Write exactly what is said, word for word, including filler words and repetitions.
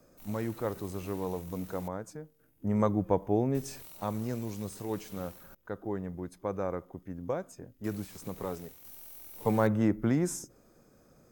Мою карту заживало в банкомате, не могу пополнить, а мне нужно срочно какой-нибудь подарок купить бате. Еду сейчас на праздник. Помоги, плиз.